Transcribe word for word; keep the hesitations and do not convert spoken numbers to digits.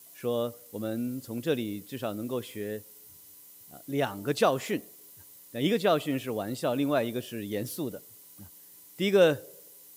说我们从这里至少能够学啊两个教训。那一个教训是玩笑，另外一个是严肃的。第一个